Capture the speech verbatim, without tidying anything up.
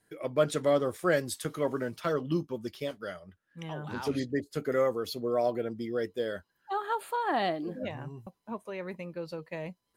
a bunch of other friends took over an entire loop of the campground. Yeah. Oh, wow. And so we, they took it over. So we're all going to be right there. Oh, how fun. Yeah. Mm-hmm. Hopefully everything goes okay.